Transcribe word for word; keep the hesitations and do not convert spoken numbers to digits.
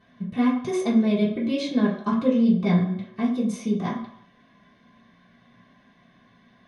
My practice and my reputation are utterly damned. I can see that.